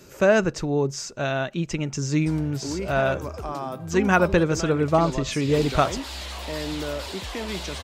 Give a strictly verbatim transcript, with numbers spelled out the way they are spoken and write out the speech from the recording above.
further towards uh, eating into Zoom's. Uh, have, uh, Zoom had a bit of a sort of advantage through the early parts. And uh, it can reach as